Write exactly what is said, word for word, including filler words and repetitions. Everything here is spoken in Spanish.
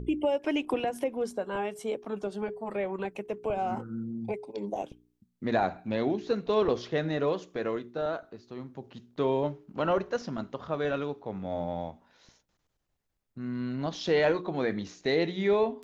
tipo de películas te gustan? A ver si de pronto se me ocurre una que te pueda Mm, recomendar. Mira, me gustan todos los géneros, pero ahorita estoy un poquito, bueno, ahorita se me antoja ver algo como, mm, no sé, algo como de misterio.